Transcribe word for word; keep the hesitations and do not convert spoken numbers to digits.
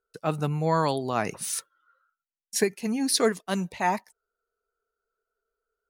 of the moral life. So can you sort of unpack?